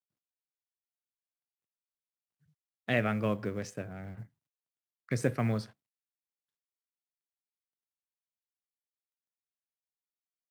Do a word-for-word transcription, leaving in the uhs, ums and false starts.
Eh, Van Gogh questa questa è famosa.